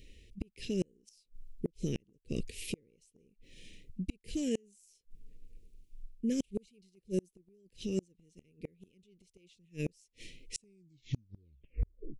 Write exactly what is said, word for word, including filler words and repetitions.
Because, replied Lecoq furiously, because, not wishing to disclose the real cause of his anger, he entered the station house, saying that he